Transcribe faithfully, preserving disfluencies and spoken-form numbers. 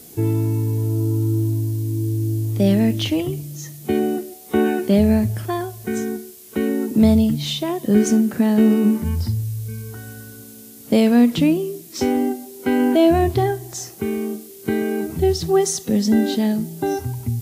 There are trees, there are clouds, many shadows and crowds. There are dreams, there are doubts, there's whispers and shouts.